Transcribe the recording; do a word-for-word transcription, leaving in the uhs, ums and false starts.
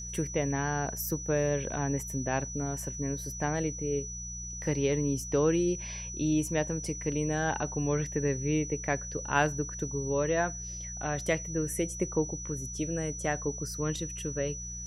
чухте една супер а, нестандартна, сравнено с останалите кариерни истории и смятам, че Калина, ако можехте да видите както аз, докато говоря, а, щяхте да усетите колко позитивна е тя, колко слънчев човек.